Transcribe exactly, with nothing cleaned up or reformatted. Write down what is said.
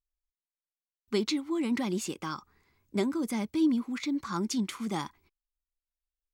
《韦志倭人传》里写道，能够在卑弥呼身旁进出的，